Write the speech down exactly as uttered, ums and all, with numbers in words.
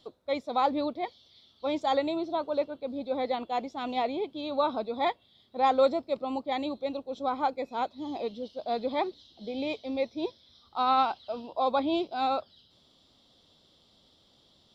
कई सवाल भी उठे। वहीं शालिनी मिश्रा को लेकर के भी जो है जानकारी सामने आ रही है कि वह जो है रालोजद के प्रमुख यानी उपेंद्र कुशवाहा के साथ जो, जो है दिल्ली में थी। आ, और वहीं